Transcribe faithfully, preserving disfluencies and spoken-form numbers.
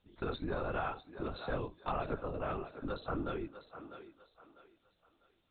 traslladarà la seu a la catedral de Sant David.